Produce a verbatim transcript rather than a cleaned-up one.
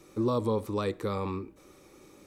love of like um,